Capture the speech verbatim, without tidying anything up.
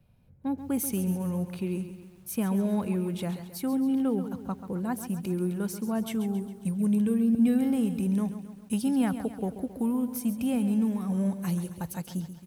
Wọ́n pèsè ìmọ̀ràn òkèèrè ti àwọn èròjà tí ó nílò àpapọ̀ láti dèrò ìlọsíwájú ìwúnilórí ní orílẹ̀-èdè náà. Èyí ni àkópọ̀ kúkúrú ti díẹ̀ nínú àwọn àyè pàtàkì